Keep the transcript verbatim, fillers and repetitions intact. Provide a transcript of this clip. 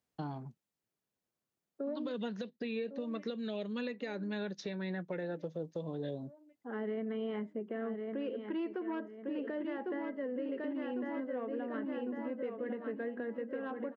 हाँ। तो तो ब मतलब तो ये तो मतलब नॉर्मल है कि आदमी अगर छह महीने पढ़ेगा तो फिर तो हो जाएगा। अरे नहीं ऐसे क्या अरे प्री प्री तो बहुत निकल जाता है जल्दी लेकिन मेंस में प्रॉब्लम आती है, मेंस भी पेपर डिफिकल्ट कर देते हैं और आपको